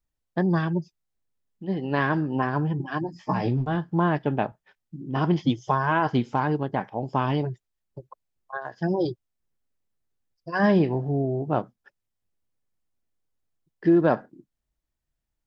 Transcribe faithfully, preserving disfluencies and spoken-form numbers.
แล้วน้ำมันเรื่องน้ำน้ำน้ำมันใสมากมากจนแบบน้ำเป็นสีฟ้าสีฟ้าคือมาจากท้องฟ้าที่มันมาใช่ใช่โอ้โหแบบคือแบบ